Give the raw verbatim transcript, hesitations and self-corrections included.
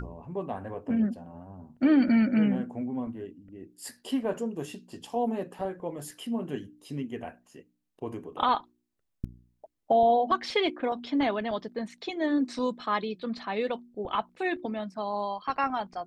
어, 한 번도 안 해봤다고 음, 했잖아. 음, 음, 그러면 난 음. 궁금한 게 이게 스키가 좀 더 쉽지. 처음에 탈 거면 스키 먼저 익히는 게 낫지. 보드보다. 아, 어, 확실히 그렇긴 해. 왜냐면 어쨌든 스키는 두 발이 좀 자유롭고 앞을 보면서 하강하잖아.